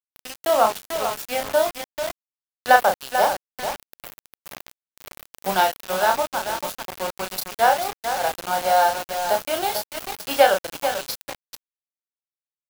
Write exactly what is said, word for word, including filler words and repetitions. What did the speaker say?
vamos produciendo la patilla. Una vez lo damos, mandamos un poco el cuello estirado para que no haya limitaciones y ya lo tenemos.